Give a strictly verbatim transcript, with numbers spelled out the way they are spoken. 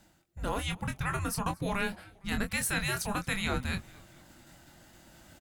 நான் எப்படி திருடனை சுட போறேன்? எனக்கே சரியா சுட தெரியாது.